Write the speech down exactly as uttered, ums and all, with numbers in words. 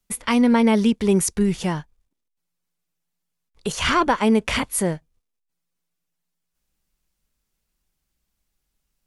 ist eine meiner Lieblingsbücher. Ich habe eine Katze.